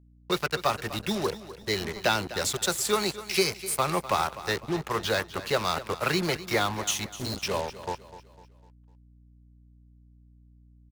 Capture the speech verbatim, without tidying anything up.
Voi fate parte di due delle tante associazioni che fanno parte di un progetto chiamato Rimettiamoci in gioco.